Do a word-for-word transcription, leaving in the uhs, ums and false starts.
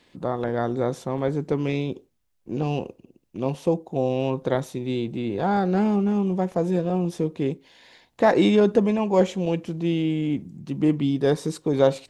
da legalização, mas eu também não, não sou contra, assim, de, de, ah, não, não, não vai fazer não, não sei o quê. Ca- E eu também não gosto muito de, de bebida, essas coisas. Acho que